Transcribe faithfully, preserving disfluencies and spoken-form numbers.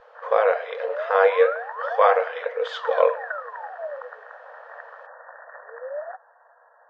chwarae yng nghaer chwarae'r ysgol.